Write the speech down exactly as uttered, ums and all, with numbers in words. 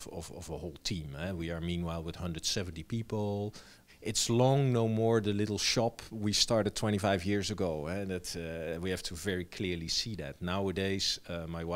of, of a whole team. Eh? We are meanwhile with one hundred seventy people. It's long no more the little shop we started twenty-five years ago. Eh? That uh, we have to very clearly see that. Nowadays, uh, my wife